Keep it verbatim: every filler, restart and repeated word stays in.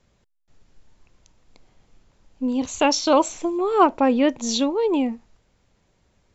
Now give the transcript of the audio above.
мир сошел с ума поет джонни